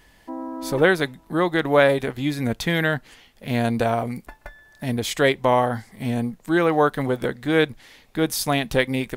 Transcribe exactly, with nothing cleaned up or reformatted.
So there's a real good way of using the tuner and um, and a straight bar, and really working with a good good slant technique